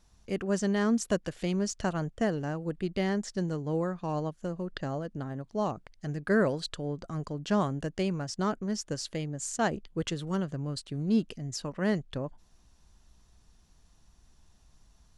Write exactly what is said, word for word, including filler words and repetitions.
It was announced that the famous Tarantella would be danced in the lower hall of the hotel at nine o'clock, and the girls told Uncle John that they must not miss this famous sight, which is one of the most unique in Sorrento.